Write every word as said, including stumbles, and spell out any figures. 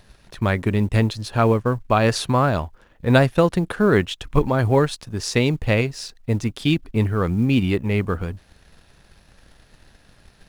to my good intentions, however, by a smile, and I felt encouraged to put my horse to the same pace and to keep in her immediate neighborhood.